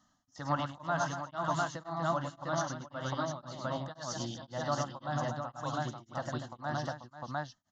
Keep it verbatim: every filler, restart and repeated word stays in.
C'est bon les fromages, non, justement, non, les fromages, je connais pas les noms, je connais pas les noms, il adore les fromages, il adore la foyer, des tas de fromages, des fromages.